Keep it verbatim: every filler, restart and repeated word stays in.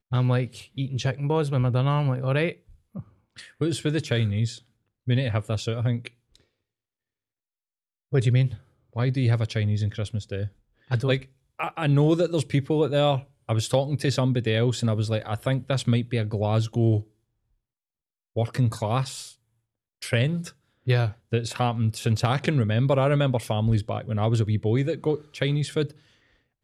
I'm like eating chicken balls with my dinner. I'm like, all right. Well, it's for the Chinese. We need to have this out, I think. What do you mean? Why do you have a Chinese on Christmas Day? I don't... Like, I, I know that there's people out there. I was talking to somebody else and I was like, I think this might be a Glasgow working class trend. Yeah. That's happened since I can remember. I remember families back when I was a wee boy that got Chinese food.